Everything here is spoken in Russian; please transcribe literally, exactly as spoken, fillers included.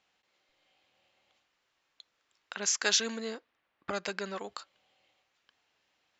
расскажи мне про таганрог